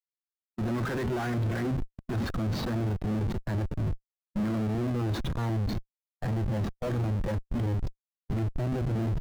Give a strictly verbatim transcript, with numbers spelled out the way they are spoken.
Democratic Alliance Bank is concerned with municipality. No numerous times, and it has further investments. We funded the